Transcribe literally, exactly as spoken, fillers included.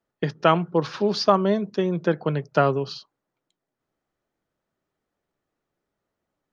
están profusamente interconectados.